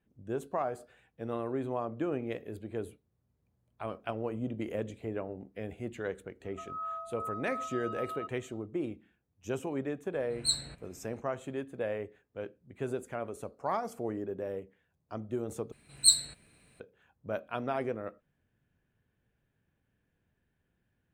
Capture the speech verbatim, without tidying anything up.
this price. And the only reason why I'm doing it is because I, I want you to be educated on and hit your expectation. So for next year, the expectation would be just what we did today for the same price you did today, but because it's kind of a surprise for you today, I'm doing something. But I'm not gonna